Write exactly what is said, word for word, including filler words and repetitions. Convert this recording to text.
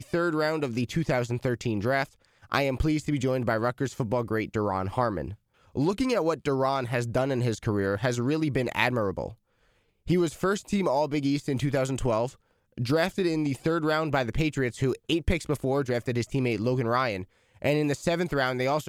third round of the two thousand thirteen draft, I am pleased to be joined by Rutgers football great Duron Harmon. Looking at what Duron has done in his career has really been admirable. He was first-team All-Big East in two thousand twelve, drafted in the third round by the Patriots, who eight picks before drafted his teammate Logan Ryan, and in the seventh round they also